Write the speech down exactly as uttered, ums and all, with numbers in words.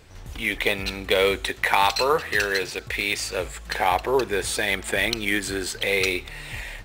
You can go to copper. Here is a piece of copper. The same thing, uses a